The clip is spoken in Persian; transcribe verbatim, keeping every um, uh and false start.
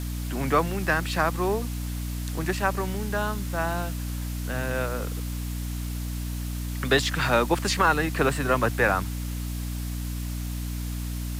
اونجا موندم شب رو اونجا شب رو موندم و بهش گفتش من الان یه کلاسی دارم باید برم.